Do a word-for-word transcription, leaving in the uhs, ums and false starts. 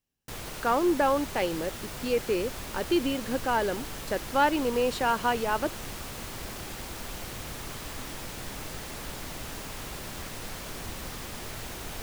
countdown timer इत्येते अतिदीर्घकालं चत्वारि निमेषाः यावत्